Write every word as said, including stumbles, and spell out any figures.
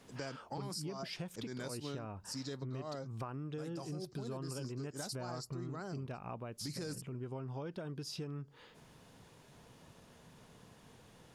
Und ihr beschäftigt euch ja mit Wandel, insbesondere in den Netzwerken, in der Arbeitswelt. Und wir wollen heute ein bisschen